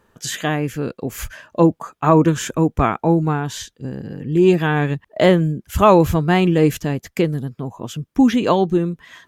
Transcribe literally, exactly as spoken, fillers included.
te schrijven. Of ook ouders, opa, oma's, uh, leraren. En vrouwen van mijn leeftijd kennen het nog als een poesie-album.